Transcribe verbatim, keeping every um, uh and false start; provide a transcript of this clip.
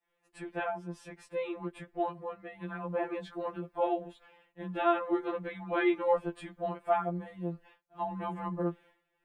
two thousand sixteen, with two point one million Alabamians going to the polls, and dying, we're going to be way north of two point five million on November